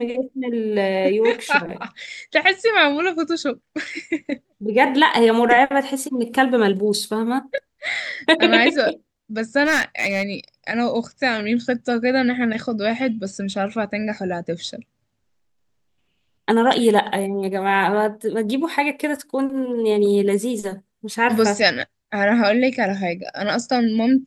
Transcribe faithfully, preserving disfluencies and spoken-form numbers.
جبن اليوركشاير. تحسي معمولة فوتوشوب. بجد لا، هي مرعبة، تحسي ان الكلب ملبوس، فاهمة؟ انا عايزة، بس انا يعني انا واختي عاملين خطة كده ان احنا ناخد واحد، بس مش عارفة هتنجح ولا هتفشل. انا رأيي لا، يعني يا جماعة ما ت- ما تجيبوا حاجة كده تكون يعني لذيذة، مش عارفة. بصي انا انا هقول لك على حاجة. انا اصلا مامتي